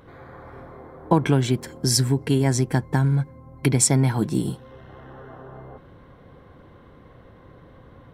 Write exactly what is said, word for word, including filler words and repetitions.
Odložit zvuky jazyka tam, kde se nehodí.